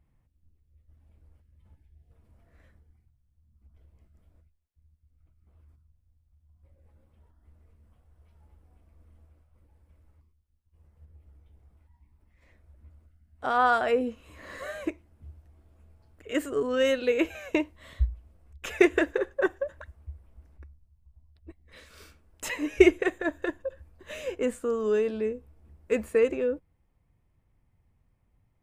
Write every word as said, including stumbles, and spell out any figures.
Ay, eso duele. Eso duele. ¿En serio?